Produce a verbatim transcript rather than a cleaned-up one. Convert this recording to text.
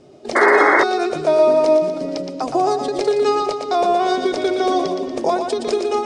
I want you to know, I want you to know, want you to know.